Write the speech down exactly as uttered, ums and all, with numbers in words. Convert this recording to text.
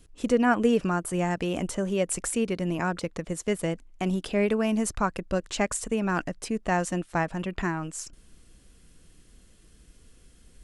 He did not leave Maudesley Abbey until he had succeeded in the object of his visit, and he carried away in his pocketbook checks to the amount of two thousand five hundred pounds.